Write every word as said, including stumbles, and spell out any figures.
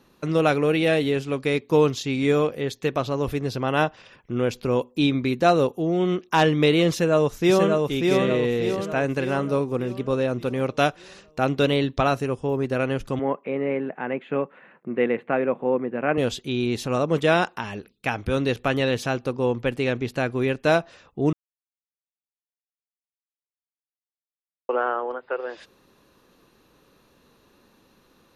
dando la gloria, y es lo que consiguió este pasado fin de semana nuestro invitado, un almeriense de adopción, de adopción, y que adopción, está entrenando adopción, con el equipo de Antonio Horta, tanto en el Palacio de los Juegos Mediterráneos como en el anexo del Estadio de los Juegos Mediterráneos. Y saludamos ya al campeón de España del salto con pértiga en pista cubierta. Un... Hola, buenas tardes.